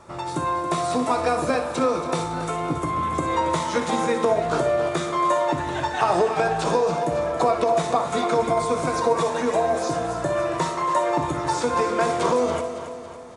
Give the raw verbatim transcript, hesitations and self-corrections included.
Sous ma gazette, je disais donc à remettre quoi donc parti, comment se fait-ce qu'en l'occurrence se démettre.